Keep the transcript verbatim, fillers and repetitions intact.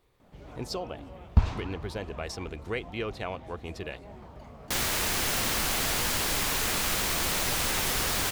and Solvay, written and presented by some of the great V O talent working today.